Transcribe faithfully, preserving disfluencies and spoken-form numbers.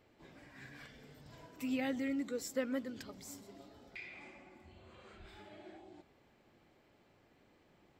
Diğerlerini göstermedim tabii size.